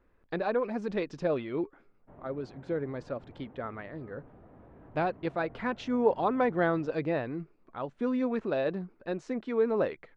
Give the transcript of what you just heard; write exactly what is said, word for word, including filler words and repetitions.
And I don't hesitate to tell you, I was exerting myself to keep down my anger, that if I catch you on my grounds again, I'll fill you with lead and sink you in the lake.